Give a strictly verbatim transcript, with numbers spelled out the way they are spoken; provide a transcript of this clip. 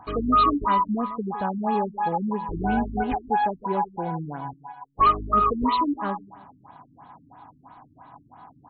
Solution as most of the time where your phone is ringing, please pick up your phone now. The solution as